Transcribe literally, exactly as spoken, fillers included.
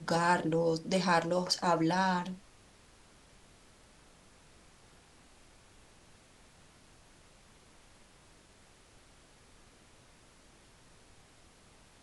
juzgarlos, dejarlos hablar.